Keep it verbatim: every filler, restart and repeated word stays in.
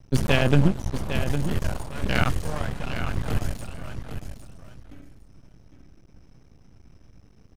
Is dead. Is dead. Yeah. Yeah. Yeah.